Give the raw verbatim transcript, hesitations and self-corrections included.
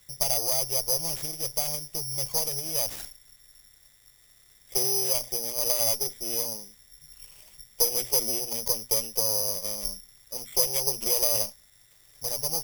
paraguaya, podemos decir que estás en tus mejores días. Sí, así mismo, la verdad que sí, eh, estoy muy feliz, muy contento, eh, un sueño cumplido, la verdad. Bueno, ¿cómo